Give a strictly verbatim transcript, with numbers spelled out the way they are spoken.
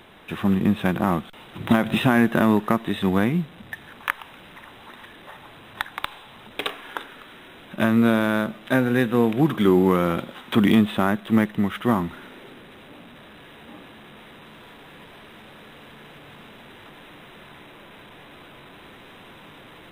from the inside out. I've decided I will cut this away. And uh, add a little wood glue uh, to the inside to make it more strong.